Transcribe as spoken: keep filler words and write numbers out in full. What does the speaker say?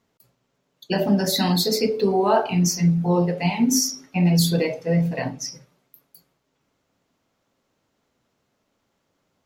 La fundación se sitúa en Saint-Paul-de-Vence, en el sureste de Francia.